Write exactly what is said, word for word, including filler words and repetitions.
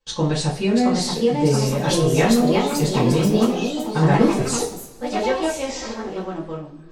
Conversaciones, conversaciones de asturianos, asturianos, extremeños, andaluces. Pues yo creo que es, bueno, por